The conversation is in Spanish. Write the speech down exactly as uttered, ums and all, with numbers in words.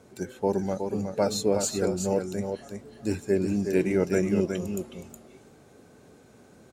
de forma un paso hacia el norte desde el interior de Newton.